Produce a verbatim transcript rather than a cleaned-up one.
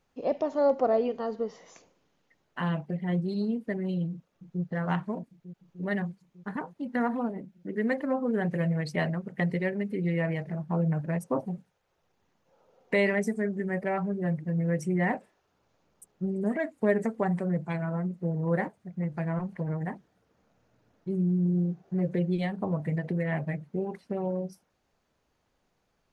He pasado por ahí unas veces. Ah, pues allí fue mi, mi trabajo. Bueno, ajá, mi trabajo, de- mi primer trabajo durante la universidad, ¿no? Porque anteriormente yo ya había trabajado en otras cosas. Pero ese fue mi primer trabajo durante la universidad. No recuerdo cuánto me pagaban por hora, me pagaban por hora. Y me pedían como que no tuviera recursos,